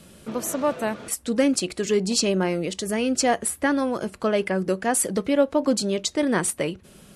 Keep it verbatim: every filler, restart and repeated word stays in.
Bo w sobotę. Studenci, którzy dzisiaj mają jeszcze zajęcia, staną w kolejkach do kas dopiero po godzinie czternastej.